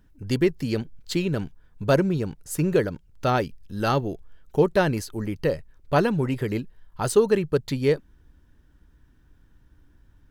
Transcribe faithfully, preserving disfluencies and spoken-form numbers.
திபெத்தியம், சீனம், பர்மியம், சிங்களம், தாய், Lao, Khotanese உள்ளிட்ட பல மொழிகளில் அசோகரைப் பற்றிய.